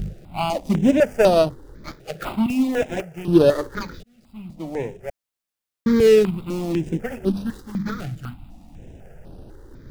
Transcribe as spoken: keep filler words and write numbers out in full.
uh, to give us a, a clear idea of how she sees the world. Right? She lives in some pretty interesting times, right?